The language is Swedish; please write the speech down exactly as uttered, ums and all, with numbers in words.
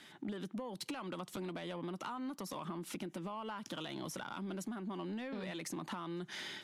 blivit bortglömd och var tvungen att börja jobba med något annat och så. Han fick inte vara läkare längre och sådär. Men det som har hänt med honom nu mm. är liksom att han